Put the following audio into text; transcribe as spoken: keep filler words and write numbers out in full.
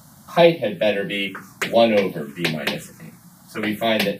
height had better be one over b minus a. So we find that